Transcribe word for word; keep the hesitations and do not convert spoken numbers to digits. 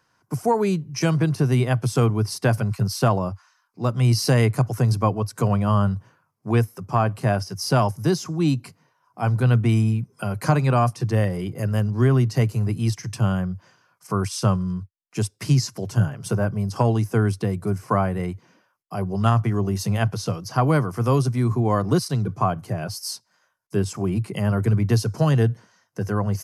Before we jump into the episode with Stefan Kinsella, let me say a couple things about what's going on with the podcast itself. This week, I'm going to be uh, cutting it off today and then really taking the Easter time for some just peaceful time. So that means Holy Thursday, Good Friday. I will not be releasing episodes. However, for those of you who are listening to podcasts this week and are going to be disappointed that there are only